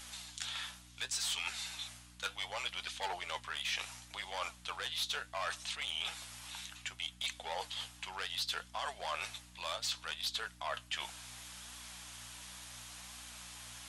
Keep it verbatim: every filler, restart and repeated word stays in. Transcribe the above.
Let's assume that we want to do the following operation. We want the register R three to be equal to register R one plus register R two.